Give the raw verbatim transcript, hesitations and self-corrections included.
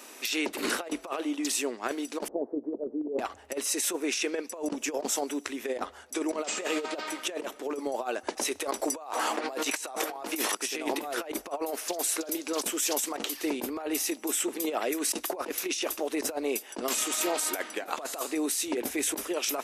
J'ai été trahi par l'illusion, amie de l'enfance et du rêve. Elle s'est sauvée, je sais même pas où, durant sans doute l'hiver. De loin la période la plus galère pour le moral. C'était un coup bas, on m'a dit que ça apprend à vivre, que j'ai été trahi par l'enfance. L'ami de l'insouciance m'a quitté. Il m'a laissé de beaux souvenirs et aussi de quoi réfléchir pour des années. L'insouciance, la gare, pas tardé aussi, elle fait souffrir, je la